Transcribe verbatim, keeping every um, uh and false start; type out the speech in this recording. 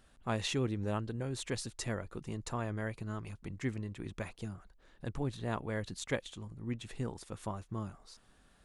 I assured him that under no stress of terror could the entire American army have been driven into his backyard, and pointed out where it had stretched along the ridge of hills for five miles.